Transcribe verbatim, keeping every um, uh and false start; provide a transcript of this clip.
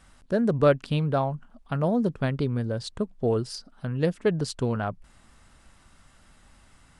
Then the bird came down, and all the twenty millers took poles and lifted the stone up.